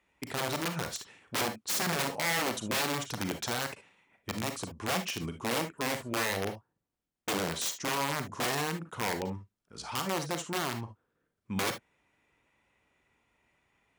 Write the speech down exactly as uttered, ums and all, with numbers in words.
It comes at last, when, summoning all its warriors to the attack, it makes a breach in the great earth wall, and in a strong, grand column, as high as this room, might